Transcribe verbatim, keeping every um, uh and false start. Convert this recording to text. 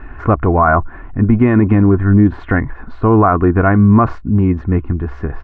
slept a while, and began again with renewed strength, so loudly that I must needs make him desist.